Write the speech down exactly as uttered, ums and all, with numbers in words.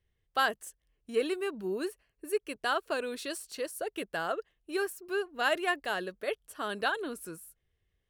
پژھ ییٚلہ مےٚ بوٗز ز کتاب فروشس چھےٚ سۄ کتاب یۄس بہٕ واریاہ کالہٕ پیٹھٕ ژھانٛڈان اوسُس۔